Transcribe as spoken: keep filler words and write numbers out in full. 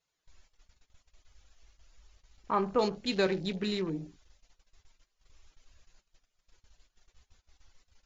Антон, пидор ебливый.